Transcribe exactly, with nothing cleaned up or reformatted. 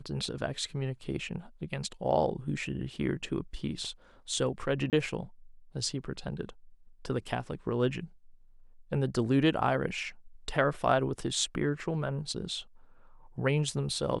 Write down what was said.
sentence of excommunication against all who should adhere to a peace so prejudicial, as he pretended, to the Catholic religion. And the deluded Irish, terrified with his spiritual menaces, ranged themselves